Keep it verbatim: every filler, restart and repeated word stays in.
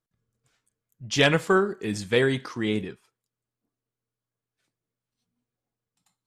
Jennifer is very creative.